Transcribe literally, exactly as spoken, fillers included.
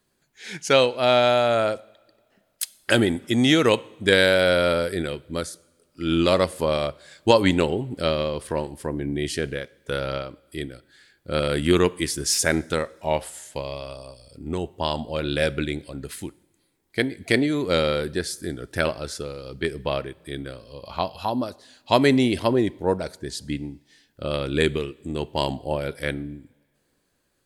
So, uh, I mean, in Europe, there, you know, must a lot of uh, what we know uh, from from Indonesia that uh, you know uh, Europe is the center of uh, no palm oil labeling on the food. Can can you uh, just you know tell us a bit about it? You know how how much how many how many products there's been uh, labeled no palm oil, and